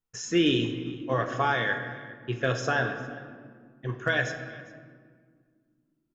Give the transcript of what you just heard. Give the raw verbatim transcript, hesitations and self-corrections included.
A sea or a fire, he fell silent, impressed.